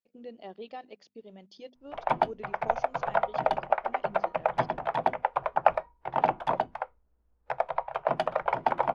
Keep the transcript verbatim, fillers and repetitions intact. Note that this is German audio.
ansteckenden Erregern experimentiert wird, wurde die Forschungseinrichtung auf einer Insel errichtet.